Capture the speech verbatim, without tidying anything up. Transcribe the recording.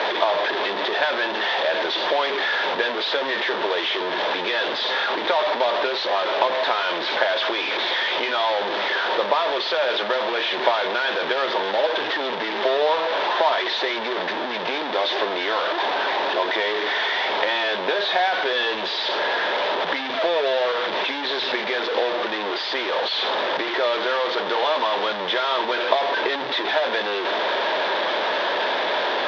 up into heaven at this point, then the seven-year tribulation begins. We talked about this on Uptime this past week. You know, the Bible says in Revelation five nine that there is a multitude before Christ saying, you have redeemed us from the earth. Okay? And this happens before Jesus begins opening the seals. Because there was a dilemma when John went up into heaven and